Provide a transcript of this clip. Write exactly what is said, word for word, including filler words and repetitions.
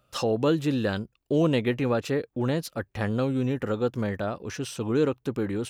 थौबल जिल्ल्यांत ओ नेगेटिव्हाचें उणेंच अठ्ठ्याण्णव युनिट रगत मेळटा अश्यो सगळ्यो रक्तपेढयो